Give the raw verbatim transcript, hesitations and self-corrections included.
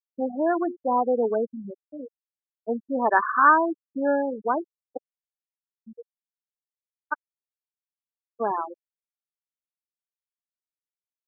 Her hair was gathered away from her face, and she had a high, pure, white brow.